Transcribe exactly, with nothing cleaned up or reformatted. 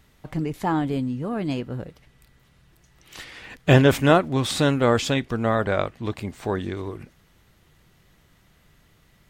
can be found in your neighborhood. And if not, we'll send our Saint Bernard out looking for you.